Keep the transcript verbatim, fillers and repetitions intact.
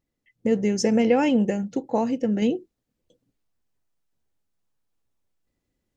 Meu Deus, é melhor ainda. Tu corre também?